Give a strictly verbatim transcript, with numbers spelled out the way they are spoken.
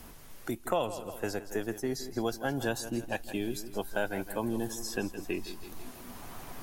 Because of his activities, he was unjustly accused of having communist sympathies.